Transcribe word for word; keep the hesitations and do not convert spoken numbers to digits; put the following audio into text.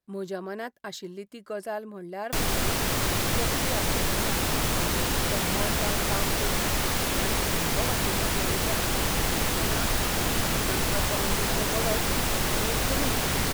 म्हज्या मनांत आशिल्ली ती गजाल म्हणल्यार तें मन लावन काम करपी आनी हुस्को वांटिल्लें मॅनेजर. तांकां जावन दिल्लें वगत मेळचें ना.